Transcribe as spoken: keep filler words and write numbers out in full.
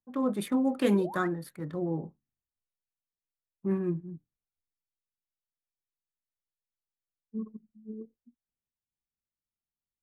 当時、兵庫県にいたんですけど、うん。うん